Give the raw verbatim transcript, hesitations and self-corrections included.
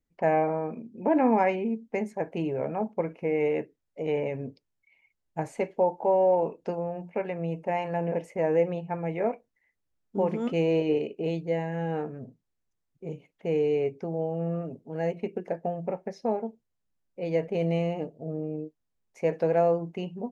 Está, bueno, ahí pensativo, ¿no? Porque em, hace poco tuve un problemita en la universidad de mi hija mayor Ujú, porque ella mm, este, tuvo un- una dificultad con un profesor. Ella tiene un cierto grado de autismo